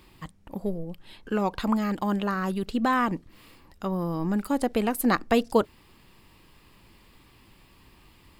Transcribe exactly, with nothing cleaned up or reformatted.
โอ้โหหลอกทำงานออนไลน์อยู่ที่บ้านเออมันก็จะเป็นลักษณะไปกด